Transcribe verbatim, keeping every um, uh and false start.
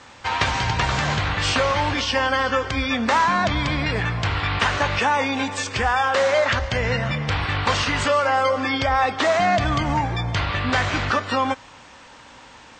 勝利者などいない戦いに疲れ果て星空を見上げる泣くことも